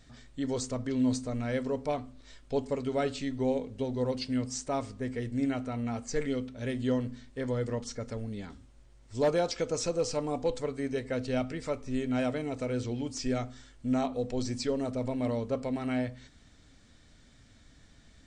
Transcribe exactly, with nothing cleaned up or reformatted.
и во стабилноста на Европа, потврдувајќи го долгорочниот став дека иднината на целиот регион е во Европската Унија. Владеачката СДСМ потврди дека ќе ја прифати најавената резолуција на опозиционата ВМРО ДПМНЕ